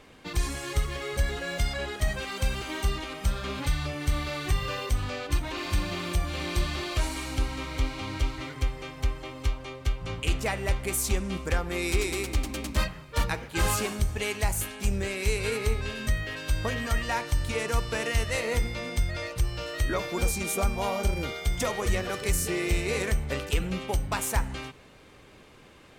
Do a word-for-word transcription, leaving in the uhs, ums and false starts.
Ella la que siempre amé, a quien siempre lastimé, hoy no la quiero perder. Lo juro, sin su amor yo voy a enloquecer. El tiempo pasa